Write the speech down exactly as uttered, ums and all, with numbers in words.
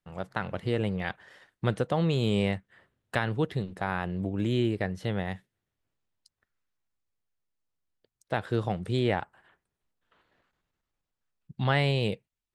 แบบต่างประเทศอะไรเงี้ยมันจะต้องมีการพูดถึงการบูลลี่กันใช่ไหมแต่คือของพี่อ่ะไม่